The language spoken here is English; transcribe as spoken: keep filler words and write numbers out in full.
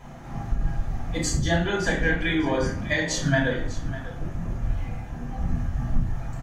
Its general secretary was H. Merrill.